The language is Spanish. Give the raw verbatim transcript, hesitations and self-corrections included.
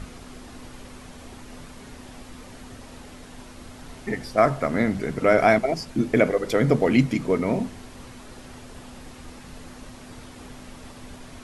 Exactamente, pero a- además el aprovechamiento político, ¿no?